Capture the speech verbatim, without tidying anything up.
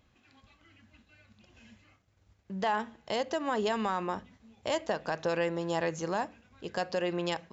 да это моя мама это которая меня родила и которая меня